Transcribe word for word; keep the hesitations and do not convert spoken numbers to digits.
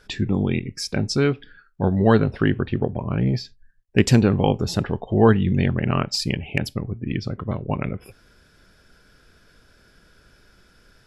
longitudinally extensive or more than three vertebral bodies, they tend to involve the central cord. You may or may not see enhancement with these, like about one out of